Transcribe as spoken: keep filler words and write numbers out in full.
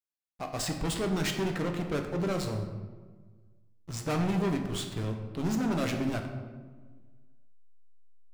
A asi posledné štyri kroky pred odrazom zdanlivo vypustil. To neznamená, že by nejak